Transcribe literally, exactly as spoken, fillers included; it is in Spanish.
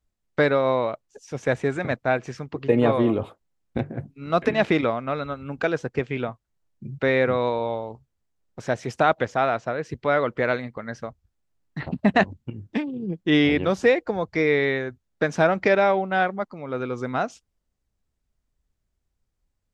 pero, o sea, si es de metal, si es un Tenía poquito, filo. no tenía filo, no, no, nunca le saqué filo, pero, o sea, sí estaba pesada, ¿sabes? Sí puede golpear a alguien con eso. Ujú. Y Oye, no sé, como que pensaron que era una arma como la de los demás.